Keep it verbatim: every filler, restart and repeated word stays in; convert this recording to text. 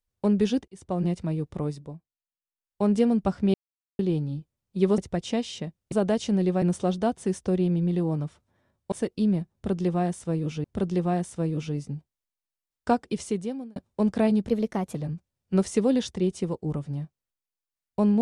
Он бежит исполнять мою просьбу. Он демон похмелья, его знать почаще, задача наливай наслаждаться историями миллионов, он с ими, продлевая свою жизнь, продлевая свою жизнь. Как и все демоны, он крайне привлекателен, но всего лишь третьего уровня. Он